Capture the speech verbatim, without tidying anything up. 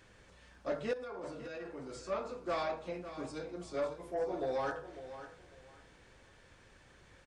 Again, there was a day when the sons of God came to present themselves before the Lord.